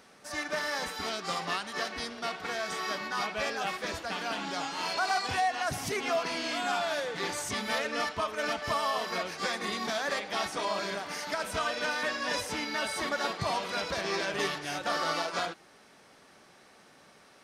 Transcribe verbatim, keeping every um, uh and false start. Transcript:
Silvestre, domani che andiamo a presto, una bella festa grande, alla bella signorina, e si mello povero e povero, venime le casoira, casoira e messina assieme da povera pellerina.